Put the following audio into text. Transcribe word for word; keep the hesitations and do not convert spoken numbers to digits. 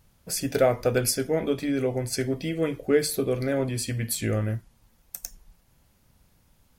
Si tratta del secondo titolo consecutivo in questo torneo di esibizione.